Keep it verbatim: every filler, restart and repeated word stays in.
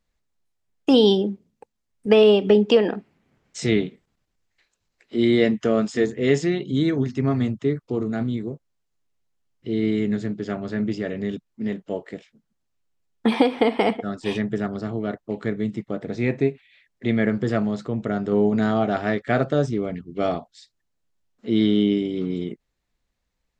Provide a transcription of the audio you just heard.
Sí, de veintiuno. Sí. Y entonces ese y últimamente por un amigo eh, nos empezamos a enviciar en el, en el póker. Entonces empezamos a jugar póker veinticuatro siete. Primero empezamos comprando una baraja de cartas y bueno, jugábamos. Y